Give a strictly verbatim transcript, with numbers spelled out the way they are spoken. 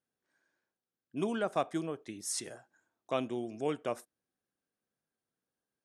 Nulla fa più notizia quando un volto